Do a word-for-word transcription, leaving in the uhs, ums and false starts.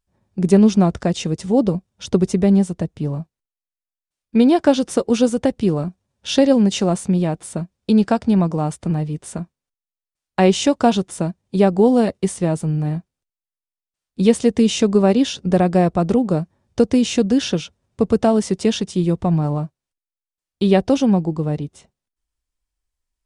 где нужно откачивать воду, чтобы тебя не затопило. Меня, кажется, уже затопило. Шерил начала смеяться и никак не могла остановиться. А еще, кажется, я голая и связанная. Если ты еще говоришь, дорогая подруга, то ты еще дышишь, попыталась утешить ее Памела. И я тоже могу говорить.